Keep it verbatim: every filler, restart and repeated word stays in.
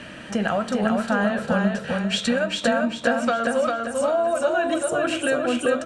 Den Autounfall und, und stirbt, stirbt, das war so, das war so, so, so nicht so schlimm. schlimm.